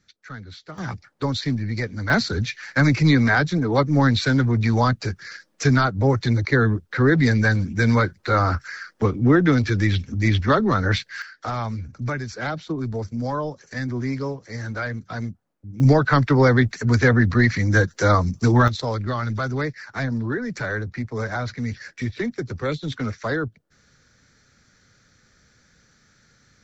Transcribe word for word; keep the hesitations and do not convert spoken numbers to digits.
trying to stop don't seem to be getting the message. I mean, can you imagine what more incentive would you want to, to not vote in the Car- Caribbean than, than what, uh, what we're doing to these, these drug runners? Um, but it's absolutely both moral and legal. And I'm, I'm more comfortable every, with every briefing that, um, that we're on solid ground. And by the way, I am really tired of people asking me, do you think that the president's going to fire